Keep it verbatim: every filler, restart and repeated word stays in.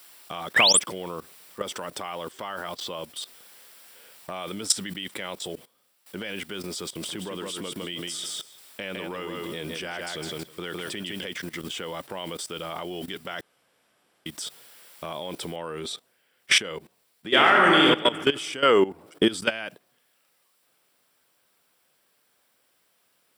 uh, College Corner, Restaurant Tyler, Firehouse Subs, uh, the Mississippi Beef Council, Advantage Business Systems, Two Brothers Smoked Meats, and The Road in Jackson for their continued patronage of the show. I promise that uh, I will get back uh, on tomorrow's show. The irony of this show is that